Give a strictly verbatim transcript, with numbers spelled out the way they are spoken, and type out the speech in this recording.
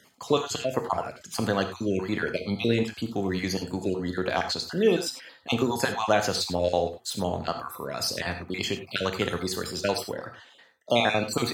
closed software product, something like Google Reader, that millions of people were using Google Reader to access the news. And Google said, well, that's a small, small number for us, and we should allocate our resources elsewhere. And so